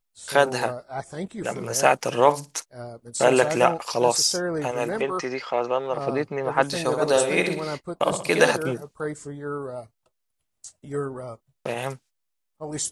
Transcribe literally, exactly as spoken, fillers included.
خدها لما ساعة الرفض قال لك لا خلاص أنا البنت دي خلاص بقى من رفضتني محدش هياخدها غيري كده هتموت. فاهم؟